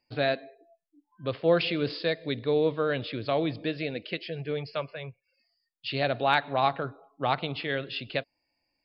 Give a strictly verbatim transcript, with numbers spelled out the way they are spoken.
that before she was sick, we'd go over and she was always busy in the kitchen doing something. She had a black rocker, rocking chair that she kept